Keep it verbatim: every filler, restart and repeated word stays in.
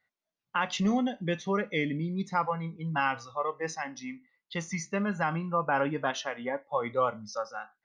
اکنون به طور علمی می توانیم این مرزها را بسنجیم که سیستم زمین را برای بشریت پایدار می سازد.